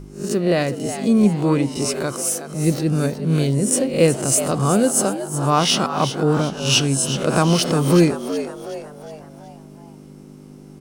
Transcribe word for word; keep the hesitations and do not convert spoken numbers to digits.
Цепляйтесь и не боритесь, как с ветряной мельницей. Это становится ваша опора жизни, потому что вы